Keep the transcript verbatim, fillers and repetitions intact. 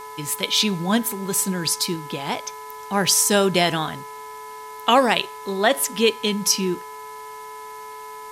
that she wants listeners to get are so dead on. All right, let's get into